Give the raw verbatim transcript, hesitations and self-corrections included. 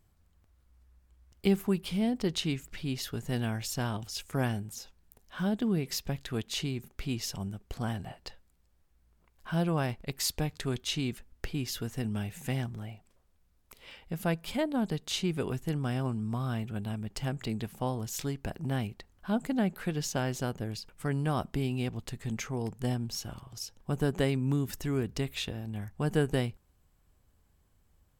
If we can't achieve peace within ourselves, friends, how do we expect to achieve peace on the planet? How do I expect to achieve peace within my family? If I cannot achieve it within my own mind when I'm attempting to fall asleep at night, how can I criticize others for not being able to control themselves, whether they move through addiction or whether they